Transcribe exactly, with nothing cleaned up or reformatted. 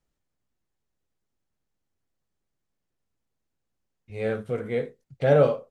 Eh, porque, claro.